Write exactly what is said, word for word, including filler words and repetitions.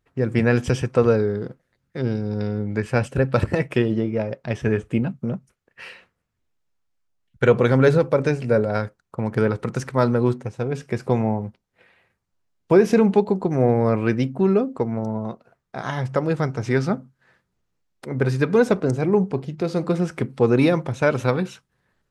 Y al final se hace todo el, el desastre para que llegue a, a ese destino, ¿no? Pero por ejemplo, esa parte es de la, como que de las partes que más me gusta, ¿sabes? Que es como, puede ser un poco como ridículo, como, ah, está muy fantasioso, pero si te pones a pensarlo un poquito, son cosas que podrían pasar, ¿sabes?